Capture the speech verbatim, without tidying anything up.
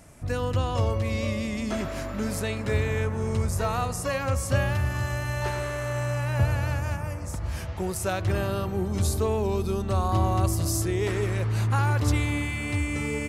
Teu nome nos rendemos aos seus céus, consagramos todo o nosso ser a ti.